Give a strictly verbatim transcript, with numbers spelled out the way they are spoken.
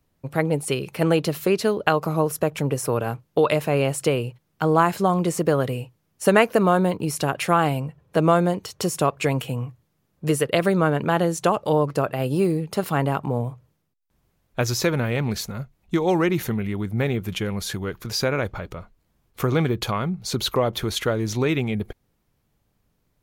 Pregnancy can lead to fetal alcohol spectrum disorder, or F A S D, a lifelong disability. So make the moment you start trying the moment to stop drinking. Visit every moment matters dot org dot a u to find out more. As a seven a m listener, you're already familiar with many of the journalists who work for the Saturday paper. For a limited time, subscribe to Australia's leading independent